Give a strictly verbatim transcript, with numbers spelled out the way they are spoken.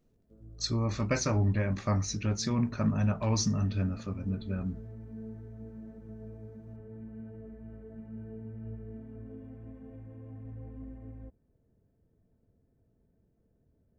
Zur Verbesserung der Empfangssituation kann eine Außenantenne verwendet werden.